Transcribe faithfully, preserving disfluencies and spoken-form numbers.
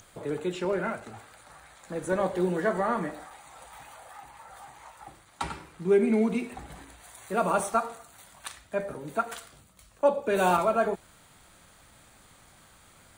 Perché ci vuole un attimo. Mezzanotte uno c'ha fame, due minuti e la pasta è pronta. Oppela, guarda come...